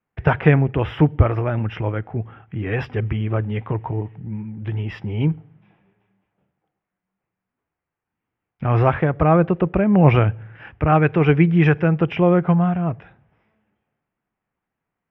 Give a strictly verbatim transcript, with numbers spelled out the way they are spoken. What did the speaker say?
k takémuto super zlému človeku jesť a bývať niekoľko dní s ním. Ale Zachea práve toto premôže. Práve to, že vidí, že tento človek ho má rád.